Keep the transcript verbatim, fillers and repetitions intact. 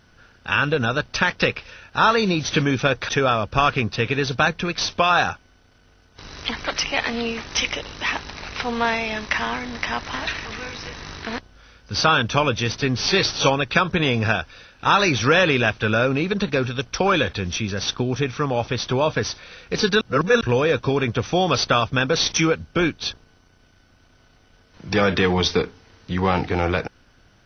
And another tactic. Ali needs to move her two-hour parking ticket is about to expire. I've got to get a new ticket for my um, car in the car park. Where is it? Uh-huh. The Scientologist insists on accompanying her. Ali's rarely left alone, even to go to the toilet, and she's escorted from office to office. It's a deliberate ploy, according to former staff member Stuart Boots. The idea was that you weren't going to let